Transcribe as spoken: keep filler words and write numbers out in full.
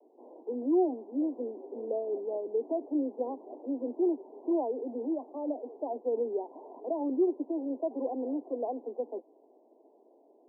اليوم يجي الوفاة تونسيا يجي تونس الشيوعي اللي هي حالة استعجالية. راهو اليوم كيفاش نقدروا أن نوصل لألف الجسد